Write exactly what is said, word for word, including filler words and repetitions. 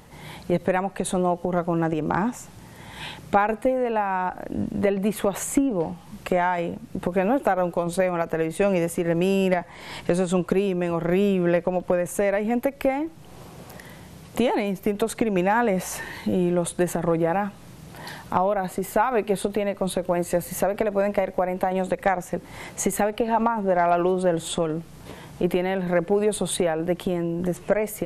y esperamos que eso no ocurra con nadie más. Parte de la, del disuasivo que hay, porque no es dar un consejo en la televisión y decirle, mira, eso es un crimen horrible, ¿cómo puede ser? Hay gente que tiene instintos criminales y los desarrollará. Ahora, si sabe que eso tiene consecuencias, si sabe que le pueden caer cuarenta años de cárcel, si sabe que jamás verá la luz del sol y tiene el repudio social de quien desprecia